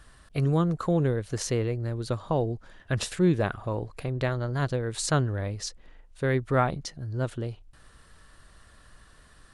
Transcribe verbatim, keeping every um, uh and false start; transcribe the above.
In one corner of the ceiling there was a hole, and through that hole came down a ladder of sun rays, very bright and lovely.